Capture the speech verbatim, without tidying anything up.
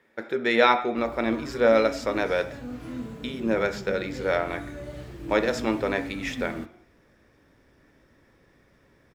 meg többé Jákobnak, hanem Izrael lesz a neved. Így nevezte el Izraelnek. Majd ezt mondta neki Isten.